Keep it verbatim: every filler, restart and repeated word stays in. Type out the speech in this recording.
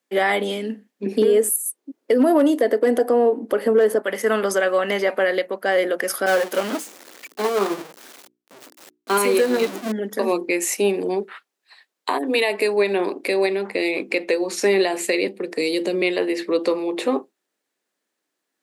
Targaryen. Y Ujú. es, es muy bonita, te cuenta cómo, por ejemplo, desaparecieron los dragones ya para la época de lo que es Juego de Tronos. Ah, ah, Sí, ya, entonces me ya. gusta mucho. Como que sí, ¿no? Ah, mira, qué bueno, qué bueno que, que te gusten las series porque yo también las disfruto mucho.